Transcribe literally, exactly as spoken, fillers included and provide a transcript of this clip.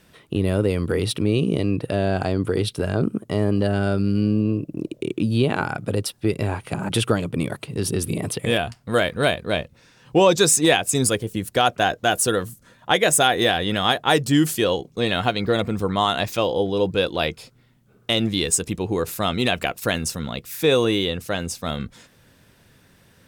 You know, they embraced me, and uh, I embraced them, and um, yeah. But it's uh, God, just growing up in New York is, is the answer. Yeah, right, right, right. Well, it just yeah, it seems like if you've got that that sort of, I guess I yeah, you know, I, I do feel, you know, having grown up in Vermont, I felt a little bit like envious of people who are from, you know, I've got friends from like Philly and friends from